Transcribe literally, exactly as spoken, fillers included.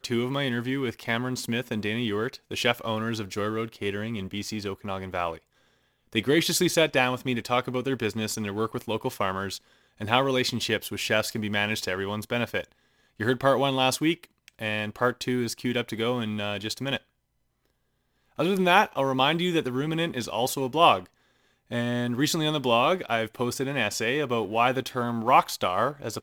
two of my interview with Cameron Smith and Dana Ewart, the chef owners of Joy Road Catering in B C's Okanagan Valley. They graciously sat down with me to talk about their business and their work with local farmers, and how relationships with chefs can be managed to everyone's benefit. You heard part one last week, and part two is queued up to go in uh, just a minute. Other than that, I'll remind you that The Ruminant is also a blog. And recently on the blog, I've posted an essay about why the term rock star as a